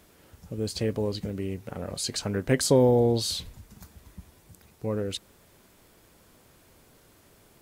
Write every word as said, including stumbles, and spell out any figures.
of this table is going to be, I don't know, six hundred pixels. Borders